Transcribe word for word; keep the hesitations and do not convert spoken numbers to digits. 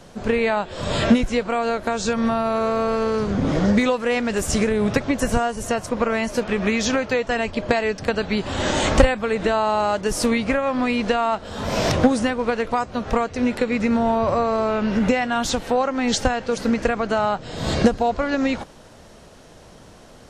Prije niti je, pravo da kažem, bilo vreme da se igraju utakmice, sada se svetsko prvenstvo približilo i to je taj neki period kada bi trebali da, da se uigravamo i da uz nekog adekvatnog protivnika vidimo gde je naša forma i šta je to što mi treba da, da popravljamo.